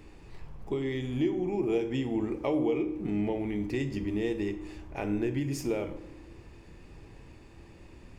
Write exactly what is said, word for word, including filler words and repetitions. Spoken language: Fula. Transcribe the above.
koye lewru rabiul awwal mawninte jibinede annabi l'islam